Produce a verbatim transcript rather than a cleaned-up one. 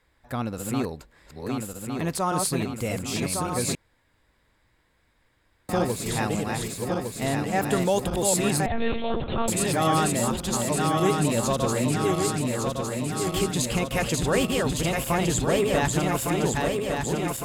onto the field. And it's honestly a damn shame. Full of talent, and after multiple seasons, John and a litany of other angels, the kid just can't catch a break. He can't find his way back on the field.